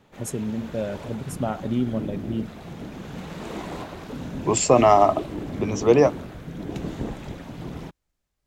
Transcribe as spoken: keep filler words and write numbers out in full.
بحيث ان انت تحب تسمع قديم ولا جديد؟ بص انا بالنسبه لي